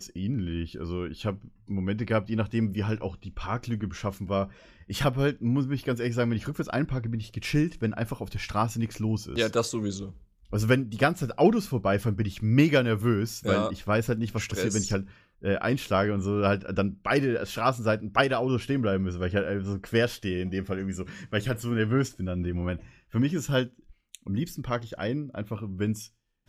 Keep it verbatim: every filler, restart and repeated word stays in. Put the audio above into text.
ähnlich. Also ich habe Momente gehabt, je nachdem, wie halt auch die Parklücke beschaffen war. Ich habe halt, muss ich ganz ehrlich sagen, wenn ich rückwärts einparke, bin ich gechillt, wenn einfach auf der Straße nichts los ist. Ja, das sowieso. Also wenn die ganze Zeit Autos vorbeifahren, bin ich mega nervös, weil ja. ich weiß halt nicht, was Stress. passiert, wenn ich halt äh, einschlage und so halt dann beide Straßenseiten, beide Autos stehen bleiben müssen, weil ich halt so quer stehe in dem Fall irgendwie so, weil ich halt so nervös bin dann in dem Moment. Für mich ist halt, am liebsten parke ich ein, einfach wenn es